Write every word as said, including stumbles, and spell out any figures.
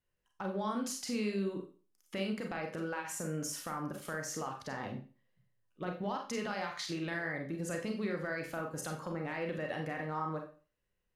I want to think about the lessons from the first lockdown. Like, what did I actually learn? Because I think we were very focused on coming out of it and getting on with